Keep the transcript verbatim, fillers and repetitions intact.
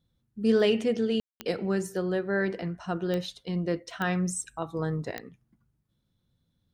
Belatedly, it was delivered and published in the "Times of London".